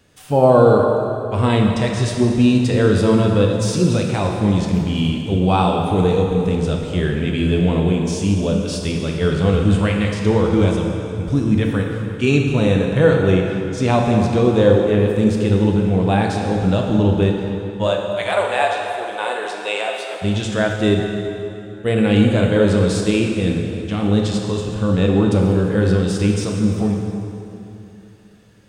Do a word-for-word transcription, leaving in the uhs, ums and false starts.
far behind Texas will be to Arizona, but it seems like California is going to be a while before they open things up here. Maybe they want to wait and see what a state like Arizona, who's right next door, who has a completely different game plan apparently, see how things go there, if things get a little bit more lax and opened up a little bit. But I got to imagine the forty-niners, and they have they just drafted Brandon Ayuk out of Arizona State, and John Lynch is close with Herm Edwards. I wonder if Arizona State's something for